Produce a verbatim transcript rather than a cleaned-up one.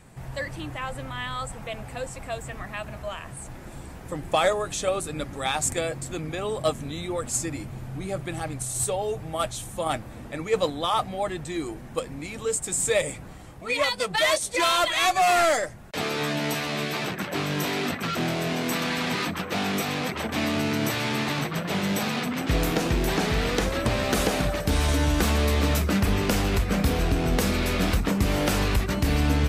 thirteen thousand miles, have been coast to coast, and we're having a blast. From fireworks shows in Nebraska to the middle of New York City, we have been having so much fun, and we have a lot more to do, but needless to say, we, we have, have the, the best, best job ever! ever!